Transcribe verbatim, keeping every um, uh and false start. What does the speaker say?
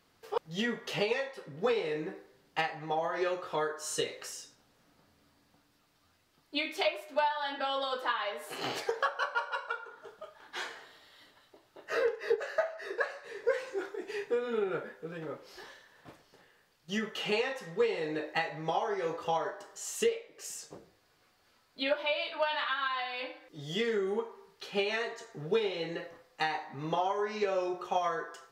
You can't win at Mario Kart six. You taste well in bolo ties. No, no, no, no. I'm thinking about. You can't win at Mario Kart six. You hate when I... You can't win at Mario Kart